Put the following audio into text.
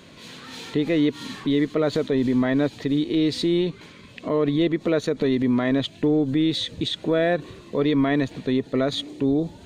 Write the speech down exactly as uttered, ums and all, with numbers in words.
ठीक है। ये ये भी प्लस है तो ये भी माइनस थ्री ए सी, और ये भी प्लस है तो ये भी माइनस टू बी स्क्वायर, और ये माइनस है तो ये प्लस टू